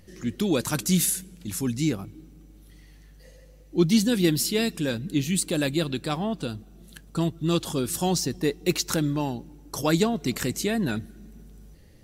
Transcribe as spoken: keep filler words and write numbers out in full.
plutôt attractif, il faut le dire. Au dix-neuvième siècle et jusqu'à la guerre de quarante, quand notre France était extrêmement croyante et chrétienne,